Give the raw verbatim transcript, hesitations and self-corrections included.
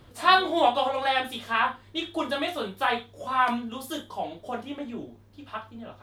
ช่างหัวกับโรงแรมสิคะนี่คุณจะไม่สนใจความรู้สึกของคนที่มาอยู่ที่พักที่นี่หรอคะ